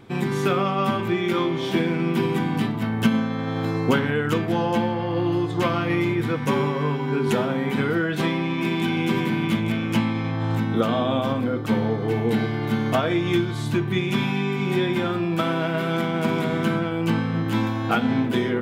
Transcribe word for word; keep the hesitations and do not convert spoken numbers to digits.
Of the ocean, where the walls rise above the Zuyder Zee. Long ago, I used to be a young man, and there